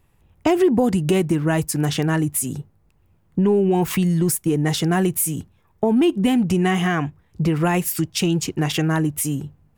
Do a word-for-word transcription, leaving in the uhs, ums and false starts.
Everybody get the right to nationality. No one fit lose their nationality or make them deny am the right to change nationality.